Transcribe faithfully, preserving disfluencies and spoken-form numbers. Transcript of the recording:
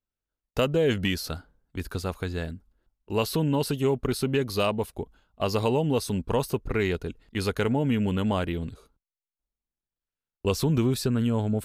«Та де в біса?» – відказав хазяїн. «Ласун носить його при собі як забавку, а загалом Ласун просто приятель, і за кермом йому нема рівних». Ласун дивився на нього, мов